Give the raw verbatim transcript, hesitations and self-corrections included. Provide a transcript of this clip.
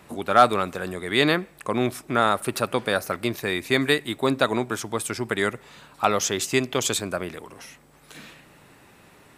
ejecutará durante el año que viene, con un, una fecha tope hasta el quince de diciembre y cuenta con un presupuesto superior a los seiscientos sesenta mil euros.